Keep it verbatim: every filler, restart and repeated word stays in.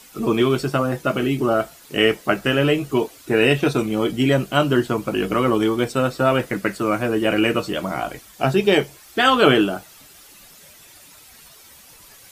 Lo único que se sabe de esta película es parte del elenco, que de hecho se unió Gillian Anderson, pero yo creo que lo único que se sabe es que el personaje de Jared Leto se llama Ares. Así que tengo que verla.